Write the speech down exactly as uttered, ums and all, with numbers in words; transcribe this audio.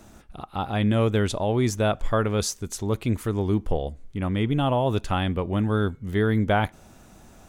I know there's always that part of us that's looking for the loophole. You know, maybe not all the time, but when we're veering back